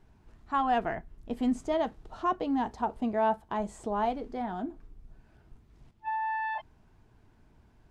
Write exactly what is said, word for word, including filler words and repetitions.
However, if instead of popping that top finger off, I slide it down,